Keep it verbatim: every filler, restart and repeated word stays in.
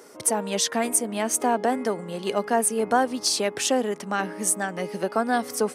Mieszkańcy miasta będą mieli okazję bawić się przy rytmach znanych wykonawców